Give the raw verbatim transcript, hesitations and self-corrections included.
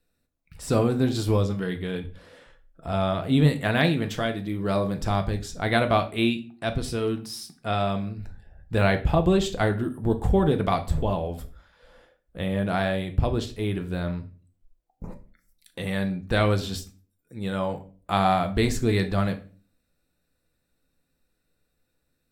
So there just wasn't very good. Uh, even and I even tried to do relevant topics. I got about eight episodes um, that I published. I re- recorded about twelve, and I published eight of them. And that was just, you know, uh, basically had done it